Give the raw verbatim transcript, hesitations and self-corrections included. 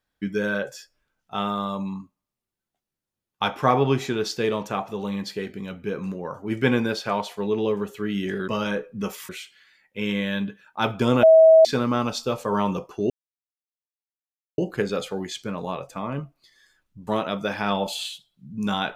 that um, I probably should have stayed on top of the landscaping a bit more. We've been in this house for a little over three years, but the first, and I've done a decent amount of stuff around the pool because that's where we spend a lot of time. Front of the house, not